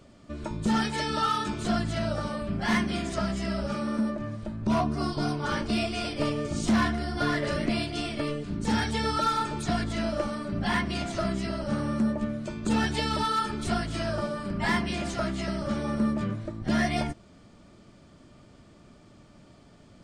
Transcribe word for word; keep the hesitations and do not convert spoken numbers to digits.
Çocuğum çocuğum ben bir çocuğum, okuluma gelirim, şarkılar öğrenirim. Çocuğum çocuğum ben bir çocuğum, çocuğum çocuğum ben bir çocuğum.